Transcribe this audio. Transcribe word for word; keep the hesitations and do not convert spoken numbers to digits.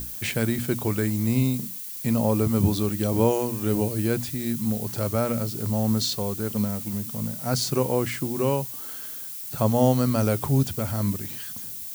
شریف کلینی این عالم بزرگوار روایتی معتبر از امام صادق نقل میکنه. عصر عاشورا تمام ملکوت به هم ریخت.